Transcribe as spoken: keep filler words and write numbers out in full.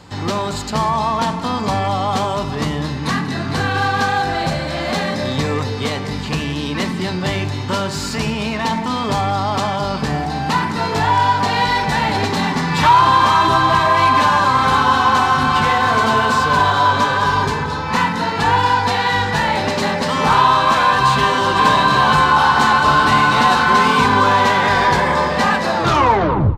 Rose tall at the Love Inn. At the Love Inn. You'll get keen if you make the scene at the Love Inn. At the Love Inn, baby. Jump on the merry-go-round, carousel. At the Love Inn, baby. Flower children happening everywhere. At the